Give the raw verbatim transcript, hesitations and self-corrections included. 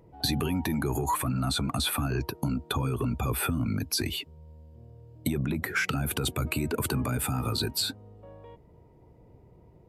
Sie bringt den Geruch von nassem Asphalt und teurem Parfüm mit sich. Ihr Blick streift das Paket auf dem Beifahrersitz.